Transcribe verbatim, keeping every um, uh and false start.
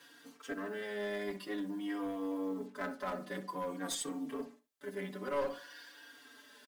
cioè non è che è il mio cantante, ecco, in assoluto preferito, però